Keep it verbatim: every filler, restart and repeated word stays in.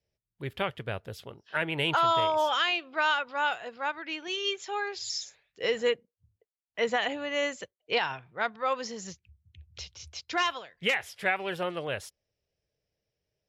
We've talked about this one. I mean, Ancient oh, Days. Oh, I Rob, Rob, Robert E. Lee's horse. Is it? Is that who it is? Yeah, Robert Robus is a t- t- t- Traveler. Yes, Traveler's on the list.